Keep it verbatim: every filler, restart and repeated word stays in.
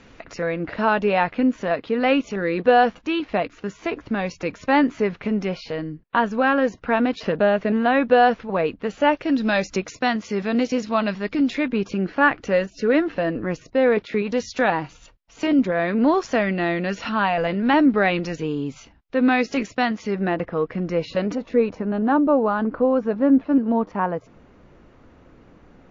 in cardiac and circulatory birth defects, the sixth most expensive condition, as well as premature birth and low birth weight, the second most expensive, and it is one of the contributing factors to infant respiratory distress syndrome, also known as hyaline membrane disease. The most expensive medical condition to treat and the number one cause of infant mortality.